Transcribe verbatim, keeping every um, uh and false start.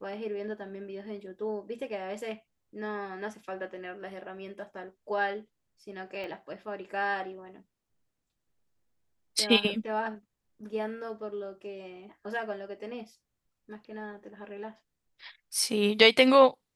Puedes ir viendo también videos en YouTube. Viste que a veces no, no hace falta tener las herramientas tal cual, sino que las puedes fabricar y bueno, te vas, Sí, te vas guiando por lo que, o sea, con lo que tenés. Más que nada te las arreglás. sí, yo ahí tengo